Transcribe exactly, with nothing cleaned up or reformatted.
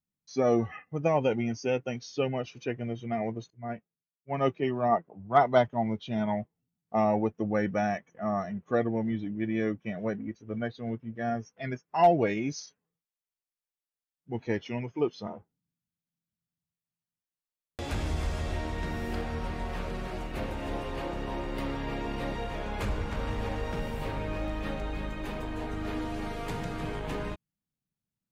So, with all that being said, thanks so much for checking this one out with us tonight. one OK Rock, right back on the channel uh, with the way back. Uh, incredible music video. Can't wait to get to the next one with you guys. And as always, we'll catch you on the flip side.